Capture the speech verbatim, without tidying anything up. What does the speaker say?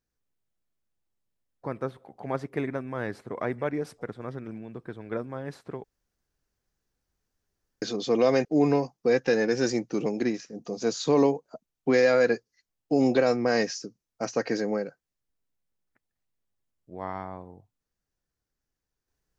¿Cuántas, co- cómo así que el gran maestro? ¿Hay varias personas en el mundo que son gran maestro? Eso, solamente uno puede tener ese cinturón gris, entonces solo puede haber un gran maestro hasta que se muera. Wow.